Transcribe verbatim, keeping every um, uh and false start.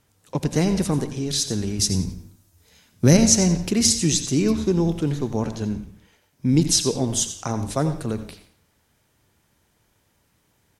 Op het einde van de eerste lezing. Wij zijn Christus deelgenoten geworden, mits we ons aanvankelijk